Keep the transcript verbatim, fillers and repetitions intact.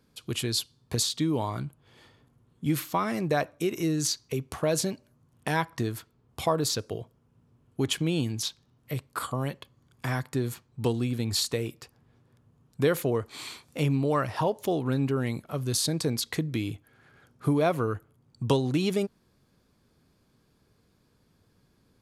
which is pisteuon, you find that it is a present active participle, which means a current active believing state. Therefore, a more helpful rendering of the sentence could be, whoever believing